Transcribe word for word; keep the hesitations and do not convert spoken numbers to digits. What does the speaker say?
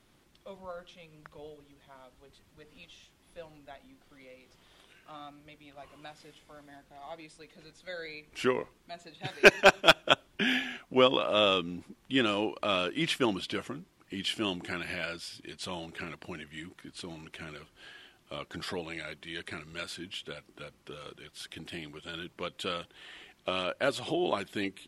overarching goal you have which, with each film that you create. Um, maybe like a message for America, obviously, because it's very sure. message heavy. Well, um, you know, uh, each film is different. Each film kind of has its own kind of point of view, its own kind of uh, controlling idea, kind of message that that uh, it's contained within it. But uh, uh, as a whole, I think